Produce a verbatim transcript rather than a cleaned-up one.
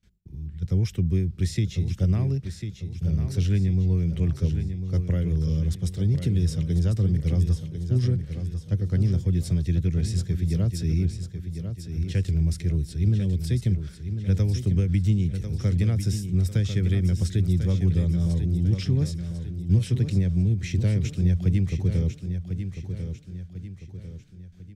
Для того, чтобы пресечь эти каналы, пресечь эти каналы, к сожалению, мы ловим только, как правило, распространителей, с организаторами гораздо хуже, так как они находятся на территории Российской Федерации и тщательно маскируются. Именно вот с этим, для того, чтобы объединить, координация в настоящее время, последние два года она улучшилась, но все-таки мы считаем, что необходим какой-то